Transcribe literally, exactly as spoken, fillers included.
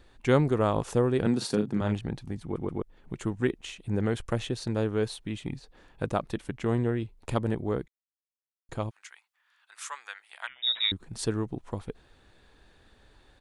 Joam Garral thoroughly understood the management of these woods, which were rich in the most precious and diverse species, adapted for joinery, cabinet work, carpentry, and from them he drew considerable profit.